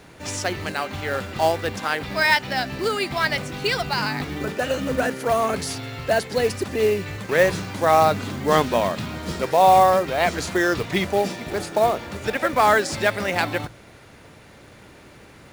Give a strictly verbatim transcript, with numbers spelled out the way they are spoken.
Excitement out here all the time. We're at the Blue Iguana Tequila Bar. But better than the Red Frogs. Best place to be. Red Frog Rum Bar. The bar, the atmosphere, the people, it's fun. The different bars definitely have different